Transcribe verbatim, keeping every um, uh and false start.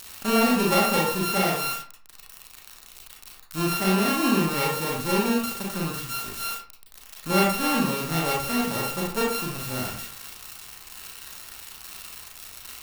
And in essence, he says, diseñar libres de bienes económicos. Reacciones de los centros de